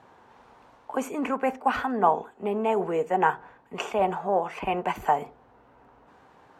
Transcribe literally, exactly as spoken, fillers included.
Oes unrhyw beth gwahanol neu newydd yna yn lle'n holl hen bethau?